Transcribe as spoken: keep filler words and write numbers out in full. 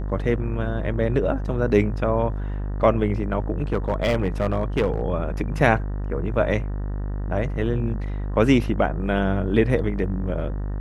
có thêm, ơ, em bé nữa trong gia đình cho con mình thì nó cũng, kiểu, có em để cho nó, kiểu, ờ, chững chạc, kiểu như vậy. Đấy, thế nên có gì thì bạn, à, liên hệ mình để, ờ